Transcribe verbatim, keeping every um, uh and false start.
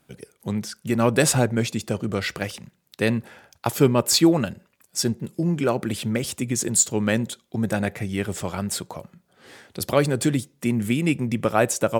Und genau deshalb möchte ich darüber sprechen. Denn Affirmationen sind ein unglaublich mächtiges Instrument, um mit deiner Karriere voranzukommen. Das brauche ich natürlich den wenigen, die bereits darauf